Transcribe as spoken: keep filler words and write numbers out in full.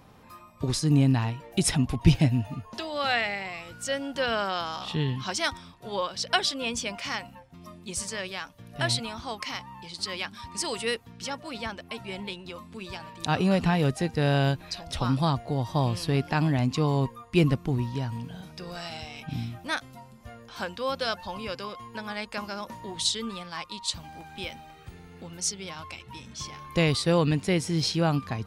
五十年来一成不变。对，真的是，好像我是二十年前看也是这样，二十年后看也是这样。可是我觉得比较不一样的，哎，园林有不一样的地方啊，因为它有这个重化过后，嗯、所以当然就变得不一样了。对，嗯、那很多的朋友都那个来刚刚五十年来一成不变。我们是不是也要改变一下？对，所以我们这次希望改